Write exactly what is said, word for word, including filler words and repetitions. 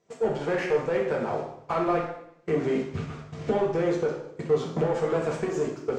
observational data now, unlike in the old days that it was more for metaphysics, that